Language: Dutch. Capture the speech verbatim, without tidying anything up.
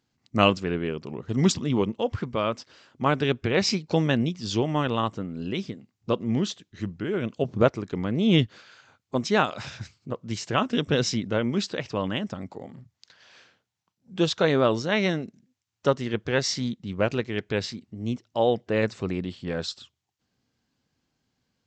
na de Tweede Wereldoorlog. Het moest opnieuw worden opgebouwd, maar de repressie kon men niet zomaar laten liggen. Dat moest gebeuren op wettelijke manier. Want ja, die straatrepressie, daar moest echt wel een eind aan komen. Dus kan je wel zeggen dat die repressie, die wettelijke repressie, niet altijd volledig juist